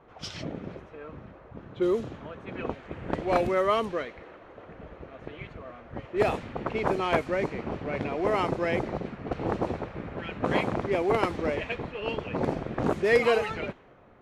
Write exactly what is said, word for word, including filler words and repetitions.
Two. Two? Only two people can see. Well, we're on break. Oh, so you two are on break? Yeah. Keith and I are braking right now. We're on break. We're on break? Yeah, we're on break. Absolutely. There you go.